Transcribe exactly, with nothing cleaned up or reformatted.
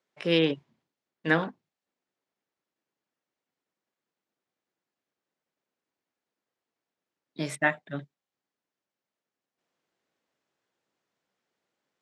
Que, ¿no? Exacto.